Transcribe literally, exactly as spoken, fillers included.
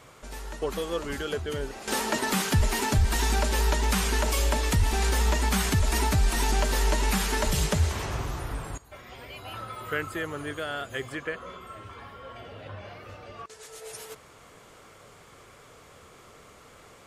Photos और video लेते हुए। फ्रेंड्स, ये मंदिर का एग्जिट है।